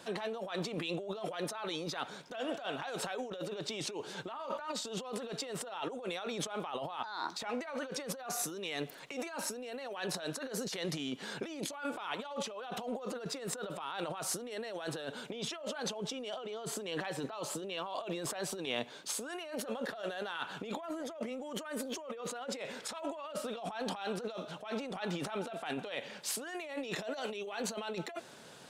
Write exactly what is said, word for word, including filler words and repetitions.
看跟环境评估跟环差的影响等等，还有财务的这个技术。然后当时说这个建设啊，如果你要立专法的话，嗯、强调这个建设要十年，一定要十年内完成，这个是前提。立专法要求要通过这个建设的法案的话，十年内完成。你就算从今年二零二四年开始到十年后二零三四年，十年怎么可能啊？你光是做评估，专是做流程，而且超过二十个环团这个环境团体他们在反对，十年你可能你完成吗？你跟